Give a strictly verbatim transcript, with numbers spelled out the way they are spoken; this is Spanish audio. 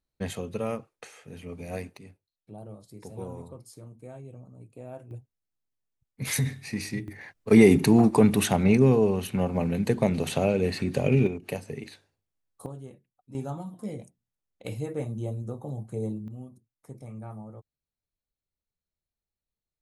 Es otra, pf, es lo que hay, tío. Un Claro, si esa es la única poco. opción que hay, hermano, hay que darle. Sí, sí. Oye, ¿y tú con tus amigos normalmente cuando sales y tal, qué hacéis? Oye, digamos que es dependiendo como que del mood que tengamos, bro.